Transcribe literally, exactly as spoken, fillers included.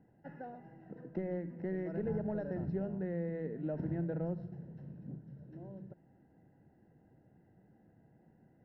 ¿Qué, qué, ¿Qué le llamó la atención de la opinión de Ross?